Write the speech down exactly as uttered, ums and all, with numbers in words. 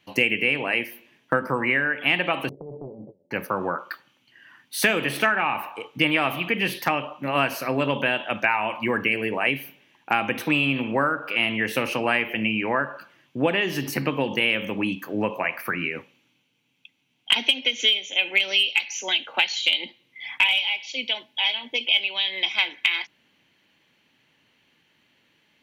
day-to-day life, her career, and about the social impact of her work. So to start off, Danielle, if you could just tell us a little bit about your daily life uh, between work and your social life in New York. What does a typical day of the week look like for you? I think this is a really excellent question. I actually don't, I don't think anyone has asked